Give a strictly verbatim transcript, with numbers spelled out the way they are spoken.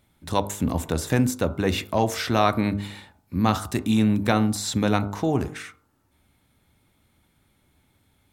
Tropfen auf das Fensterblech aufschlagen, machte ihn ganz melancholisch.